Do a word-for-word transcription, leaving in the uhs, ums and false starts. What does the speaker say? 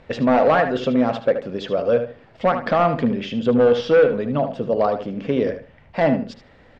It's might like the sunny aspect of this weather, flat calm conditions are most certainly not to the liking here. Hence,